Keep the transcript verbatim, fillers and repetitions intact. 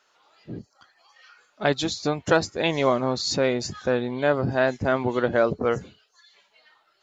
I just don't trust anyone who says that he never had hamburger helper.